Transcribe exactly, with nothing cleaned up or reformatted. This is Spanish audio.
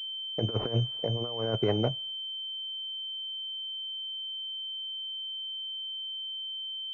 Entonces es una buena tienda.